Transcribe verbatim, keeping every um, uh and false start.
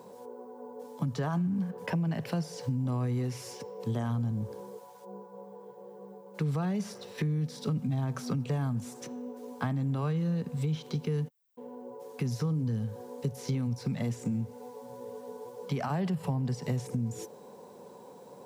Und dann kann man etwas Neues lernen. Du weißt, fühlst und merkst und lernst eine neue, wichtige, gesunde Beziehung zum Essen. Die alte Form des Essens